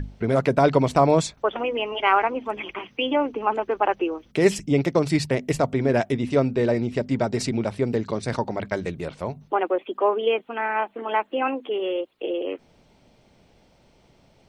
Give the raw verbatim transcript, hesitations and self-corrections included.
Primero, ¿qué tal? ¿Cómo estamos? Pues muy bien, mira, ahora mismo en el castillo ultimando preparativos. ¿Qué es y en qué consiste esta primera edición de la iniciativa de simulación del Consejo Comarcal del Bierzo? Bueno, pues SICOBI es una simulación que... Eh,